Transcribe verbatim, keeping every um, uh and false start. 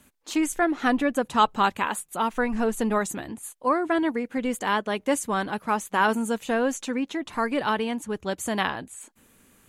Choose from hundreds of top podcasts offering host endorsements, or run a reproduced ad like this one across thousands of shows to reach your target audience with Libsyn Ads.